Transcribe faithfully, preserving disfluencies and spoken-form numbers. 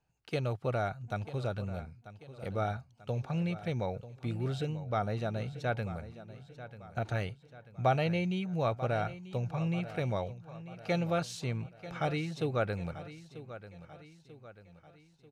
केन'फोरा दानख'जादोंमोन एबा दंफांनि फ्रेमाव बिगुरजों बानायजानाय जादोंमोन, नाथाय बानायनायनि मुवाफोरा दंफांनि फ्रेमाव केनभाससिम फारि जौगादोंमोन।